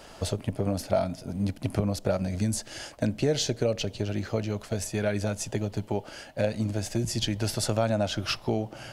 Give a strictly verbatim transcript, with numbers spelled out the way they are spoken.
osób niepełnosprawnych, więc ten pierwszy kroczek, jeżeli chodzi o kwestię realizacji tego typu inwestycji, czyli dostosowania naszych szkół